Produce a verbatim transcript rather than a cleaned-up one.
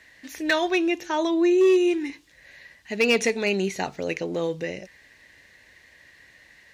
It's snowing, it's Halloween. I think I took my niece out for like a little bit.